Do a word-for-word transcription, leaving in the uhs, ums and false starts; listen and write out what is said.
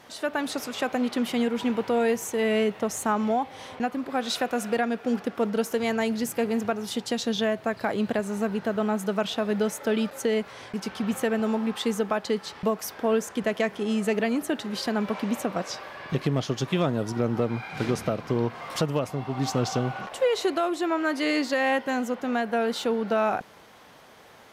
Świata Mistrzostw Świata niczym się nie różni, bo to jest to samo. Na tym Pucharze Świata zbieramy punkty pod rozstawienia na igrzyskach, więc bardzo się cieszę, że taka impreza zawita do nas, do Warszawy, do stolicy, gdzie kibice będą mogli przyjść zobaczyć boks polski, tak jak i za granicą oczywiście nam pokibicować. Jakie masz oczekiwania względem tego startu przed własną publicznością? Czuję się dobrze, mam nadzieję, że ten złoty medal się uda.